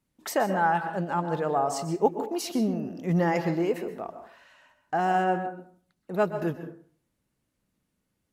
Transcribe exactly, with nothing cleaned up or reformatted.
zijn naar een andere relatie, die ook misschien hun eigen leven bouwt. Uh, wat be